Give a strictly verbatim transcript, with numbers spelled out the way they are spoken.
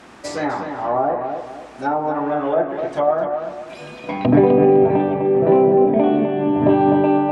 Sound, all right? Now we're going to run electric guitar.